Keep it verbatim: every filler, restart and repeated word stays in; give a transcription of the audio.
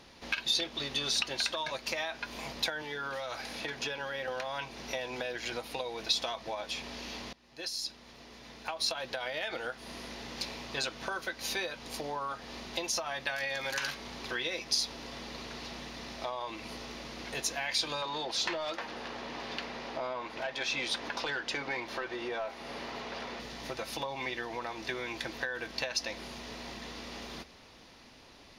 You simply just install a cap, turn your, uh, your generator on, and measure the flow with a stopwatch. This outside diameter is a perfect fit for inside diameter three eighths. Um, it's actually a little snug. Um, I just use clear tubing for the uh, for the flow meter when I'm doing comparative testing.